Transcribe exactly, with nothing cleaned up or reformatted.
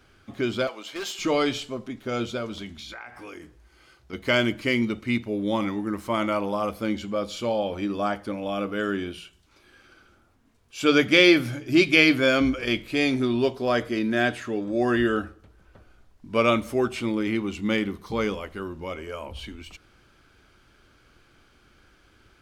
because that was his choice, but because that was exactly the kind of king the people wanted. We're going to find out a lot of things about Saul. He lacked in a lot of areas. So they gave, he gave them a king who looked like a natural warrior, but unfortunately he was made of clay like everybody else. He was.